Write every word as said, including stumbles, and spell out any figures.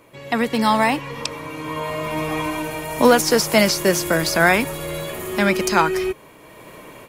Everything all right? Well, let's just finish this first, all right? Then we can talk.